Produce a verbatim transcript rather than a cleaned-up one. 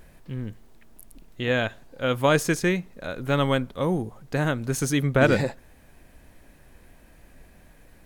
Mm. Yeah. Uh, Vice City. Uh, then I went, oh, damn, this is even better. Yeah.